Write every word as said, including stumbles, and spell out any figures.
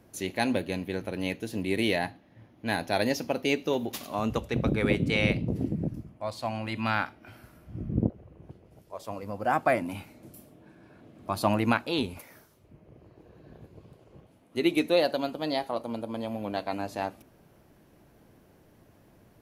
bersihkan bagian filternya itu sendiri ya. Nah, caranya seperti itu untuk tipe G W C nol lima nol lima berapa ini? nol lima i. Jadi gitu ya teman-teman ya, kalau teman-teman yang menggunakan nasihat